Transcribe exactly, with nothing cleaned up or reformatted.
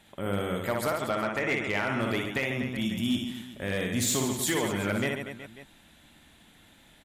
eh, causato da materie che hanno dei tempi di eh, dissoluzione nell'ambiente